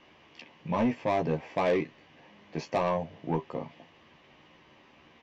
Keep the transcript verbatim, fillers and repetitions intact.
My father fired the stout worker.